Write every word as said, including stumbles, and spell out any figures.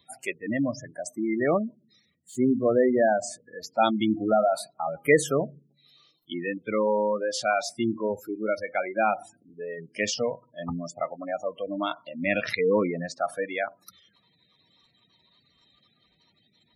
que tenemos en Castilla y León. Cinco de ellas están vinculadas al queso y dentro de esas cinco figuras de calidad del queso en nuestra comunidad autónoma emerge hoy en esta feria